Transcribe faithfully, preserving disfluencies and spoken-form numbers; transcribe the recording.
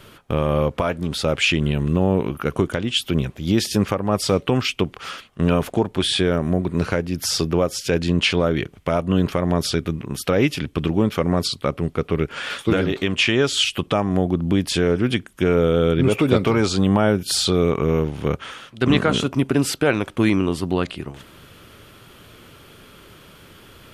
по одним сообщениям, но какое количество нет. Есть информация о том, что в корпусе могут находиться двадцать один человек. По одной информации это строитель, по другой информации, о том, который дали эм че эс, что там могут быть люди, ребята, ну, которые занимаются в... Да мне кажется, это не принципиально, кто именно заблокирован.